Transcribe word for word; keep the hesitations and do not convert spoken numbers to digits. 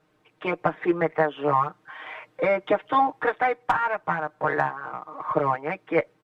και επαφή με τα ζώα. Ε, και αυτό κρατάει πάρα πάρα πολλά χρόνια και